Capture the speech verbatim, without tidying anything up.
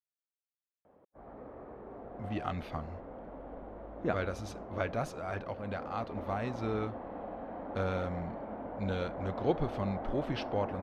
wie anfangen. Ja. Weil das ist, weil das halt auch in der Art und Weise ähm, eine, eine Gruppe von Profisportlern